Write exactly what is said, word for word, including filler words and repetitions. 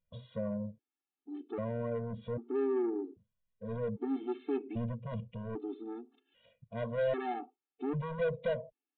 ação. Então ele sempre ele é bem recebido por todos, né? Agora, tudo ele é